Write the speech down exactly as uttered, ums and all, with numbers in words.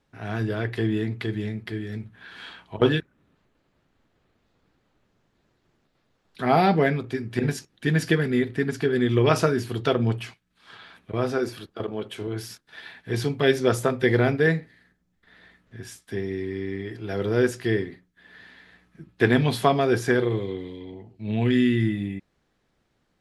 Ah, ya, qué bien, qué bien, qué bien. Oye, ah, bueno, ti- tienes, tienes que venir, tienes que venir, lo vas a disfrutar mucho, lo vas a disfrutar mucho. Es, es un país bastante grande. Este, la verdad es que tenemos fama de ser muy,